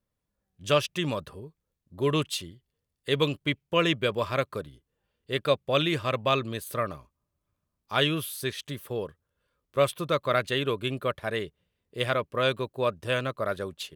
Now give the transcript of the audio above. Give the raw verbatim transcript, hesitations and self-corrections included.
ଯଷ୍ଟିମଧୁ, ଗୁଡୁଚି ଏବଂ ପିପ୍ପଳି ବ୍ୟବହାର କରି ଏକ ପଲିହର୍ବାଲ୍ ମିଶ୍ରଣ, 'ଆୟୁଷ୍ ସିକ୍ସଟି ଫୋର୍' ପ୍ରସ୍ତୁତ କରାଯାଇ ରୋଗୀଙ୍କଠାରେ ଏହାର ପ୍ରୟୋଗକୁ ଅଧ୍ୟୟନ କରାଯାଉଛି ।